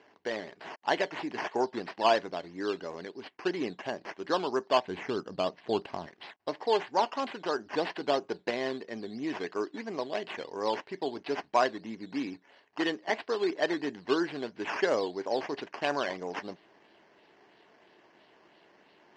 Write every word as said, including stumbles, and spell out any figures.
bands. I got to see the Scorpions live about a year ago, and it was pretty intense. The drummer ripped off his shirt about four times. Of course, rock concerts aren't just about the band and the music, or even the light show, or else people would just buy the D V D, get an expertly edited version of the show with all sorts of camera angles and a